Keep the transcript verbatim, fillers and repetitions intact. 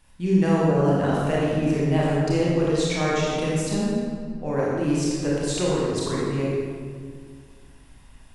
You know well enough that he either never did what is charged against him, or at least that the story is great